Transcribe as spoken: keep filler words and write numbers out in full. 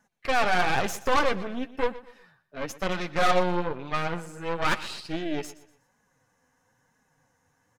Cara, a história é bonita, a história é legal, mas eu achei esse